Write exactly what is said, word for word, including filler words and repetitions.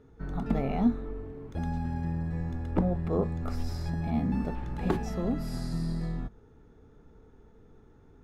up there. More books and the pencils.